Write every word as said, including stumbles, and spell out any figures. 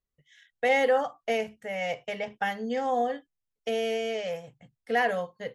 Pero este, el español, eh, claro, que